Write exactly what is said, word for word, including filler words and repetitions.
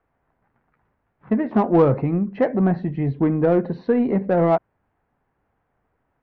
If it's not working, check the messages window to see if there are